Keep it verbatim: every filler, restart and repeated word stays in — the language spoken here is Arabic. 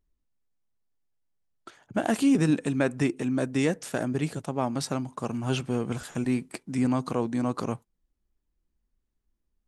ما اكيد ال- المادي الماديات في امريكا طبعا مثلا ما قارنهاش ب- بالخليج، دي نقرة ودي نقرة.